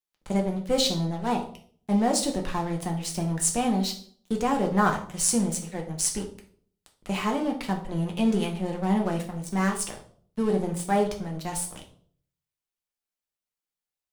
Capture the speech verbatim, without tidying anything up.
It had been fishing in the lake, and most of the pirates understanding Spanish, he doubted not as soon as he heard them speak. They had in their company an Indian who had run away from his master, who would have enslaved him unjustly.